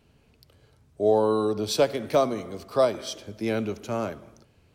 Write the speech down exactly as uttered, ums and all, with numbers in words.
or the second coming of Christ at the end of time.